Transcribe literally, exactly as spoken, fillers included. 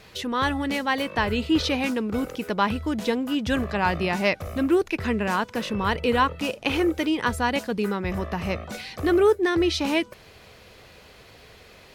शुमार होने वाले तारीखी शहर नमरूद की तबाही को जंगी जुर्म करार दिया है। नमरूद के खंडरात का शुमार इराक के अहम तरीन आसार कदीमा में होता है। नमरूद नामी शहर